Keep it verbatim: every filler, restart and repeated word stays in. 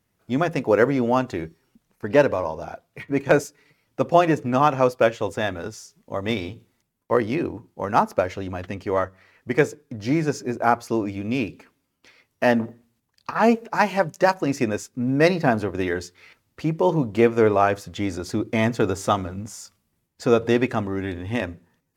You might think whatever you want to, forget about all that, because the point is not how special Sam is, or me, or you, or not special you might think you are, because Jesus is absolutely unique. And I, I have definitely seen this many times over the years. People who give their lives to Jesus, who answer the summons so that they become rooted in him,